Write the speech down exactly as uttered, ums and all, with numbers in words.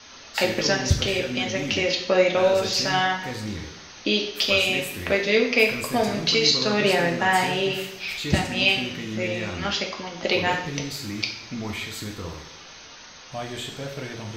hay personas que piensan que es poderosa y que, pues yo digo que con mucha historia, ¿verdad? Y también, de, no sé, como intrigante.